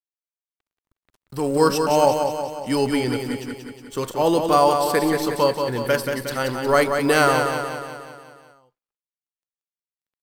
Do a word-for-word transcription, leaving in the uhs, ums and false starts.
the worse off you will be in the future. So it's all about setting yourself up and investing your time right now